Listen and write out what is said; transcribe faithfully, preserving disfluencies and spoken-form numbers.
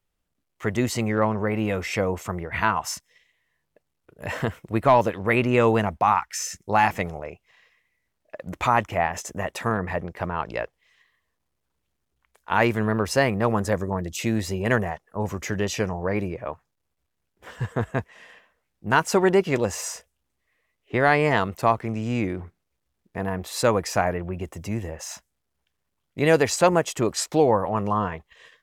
producing your own radio show from your house. We called it radio in a box, laughingly. The podcast, that term hadn't come out yet. I even remember saying no one's ever going to choose the internet over traditional radio. Not so ridiculous. Here I am talking to you, and I'm so excited we get to do this. You know, there's so much to explore online.